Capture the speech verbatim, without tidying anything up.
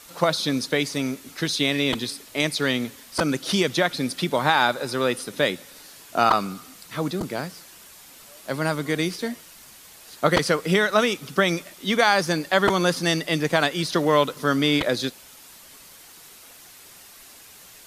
questions facing Christianity and just answering some of the key objections people have as it relates to faith. Um, how we doing, guys? Everyone have a good Easter? Okay, so here, let me bring you guys and everyone listening into kind of Easter world for me as just